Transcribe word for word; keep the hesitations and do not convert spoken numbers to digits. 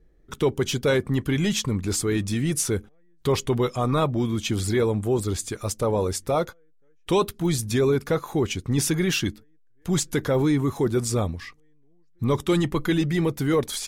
Кто почитает неприличным для своей девицы то, чтобы она, будучи в зрелом возрасте, оставалась так, тот пусть делает как хочет, не согрешит, пусть таковые выходят замуж. Но кто непоколебимо тверд в